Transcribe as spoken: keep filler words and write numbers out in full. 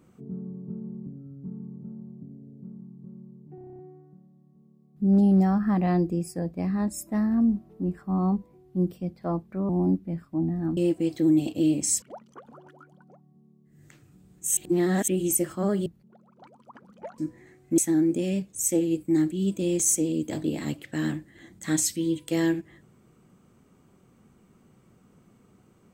نینا هرندی زاده هستم. میخوام این کتاب رو بخونم. بدون اسم ریزهای نویسنده سید نوید سید علی اکبر، تصویرگر